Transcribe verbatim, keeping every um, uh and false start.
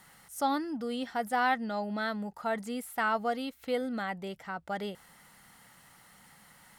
सन् दुई हजार नौमा मुखर्जी सावरी फिल्ममा देखा परे।